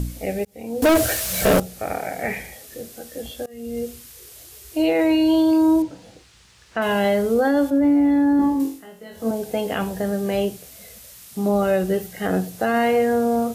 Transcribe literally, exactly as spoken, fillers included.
everything looks so far. See if I can show you earrings. I love them. I definitely think I'm gonna make more of this kind of style.